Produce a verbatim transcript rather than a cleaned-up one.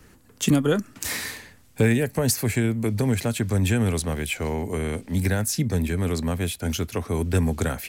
Dzień dobry. Jak Państwo się domyślacie, będziemy rozmawiać o e, migracji, będziemy rozmawiać także trochę o demografii.